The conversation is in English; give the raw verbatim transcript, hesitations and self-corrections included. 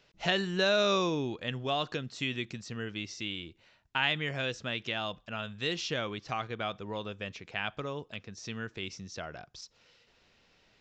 Hello, and welcome to the Consumer V C. I'm your host, Mike Gelb, and on this show, we talk about the world of venture capital and consumer-facing startups.